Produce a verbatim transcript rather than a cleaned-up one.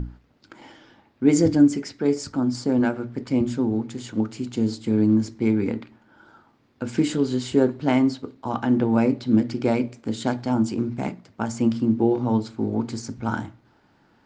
Residents expressed concern over potential water shortages during this period. Officials assured plans are underway to mitigate the shutdown's impact by sinking boreholes for water supply.